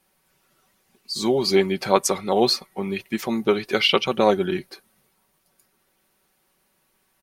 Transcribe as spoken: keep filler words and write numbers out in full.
So sehen die Tatsachen aus und nicht wie vom Berichterstatter dargelegt.